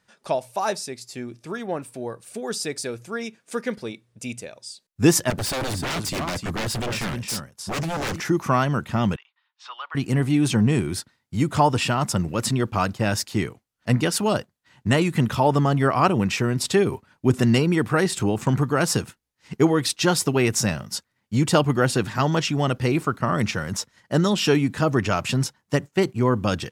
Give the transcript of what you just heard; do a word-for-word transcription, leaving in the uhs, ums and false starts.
Call five six two, three one four, four six zero three for complete details. This episode is brought to you by Progressive Insurance. Whether you love true crime or comedy, celebrity interviews or news, you call the shots on what's in your podcast queue. And guess what? Now you can call them on your auto insurance too with the Name Your Price tool from Progressive. It works just the way it sounds. You tell Progressive how much you want to pay for car insurance, and they'll show you coverage options that fit your budget.